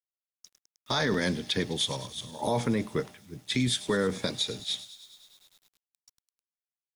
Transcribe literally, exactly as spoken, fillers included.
Higher-end table saws are often equipped with T-square fences.